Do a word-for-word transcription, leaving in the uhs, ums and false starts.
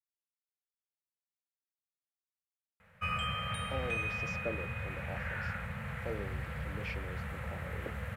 All were suspended from the office following the Commissioner's inquiry.